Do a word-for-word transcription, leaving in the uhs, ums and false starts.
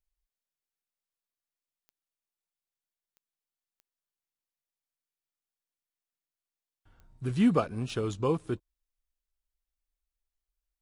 The View button shows both the